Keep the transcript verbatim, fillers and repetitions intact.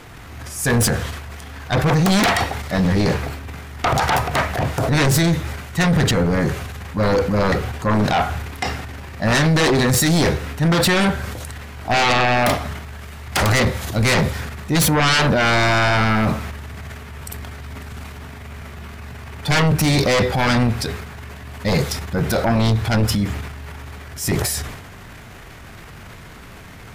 sensor. I put here and here. You can see temperature will, will, will going up. And you can see here, temperature, uh, okay, again, this one, uh, twenty-eight point eight, but only twenty-six.